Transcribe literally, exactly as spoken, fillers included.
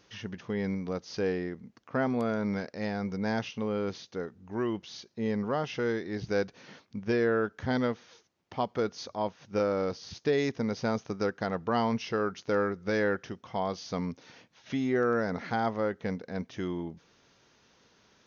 between, let's say, Kremlin and the nationalist uh, groups in Russia is that they're kind of puppets of the state in the sense that they're kind of brown shirts. They're there to cause some fear and havoc and, and to